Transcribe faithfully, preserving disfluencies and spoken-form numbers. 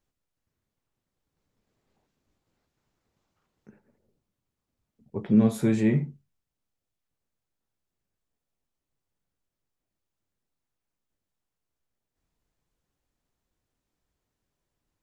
音の数字。